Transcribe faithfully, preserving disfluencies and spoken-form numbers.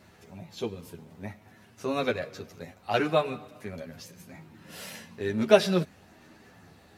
をね、処分するものね。その中でちょっとね、アルバムっていうのがありましてですね、えー、昔の